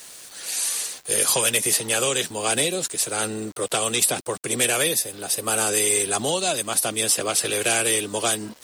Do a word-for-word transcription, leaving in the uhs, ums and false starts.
eh, jóvenes diseñadores moganeros que serán protagonistas por primera vez en la Semana de la Moda. Además también se va a celebrar el Mogan